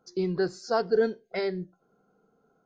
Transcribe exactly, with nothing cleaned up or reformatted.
in the southern end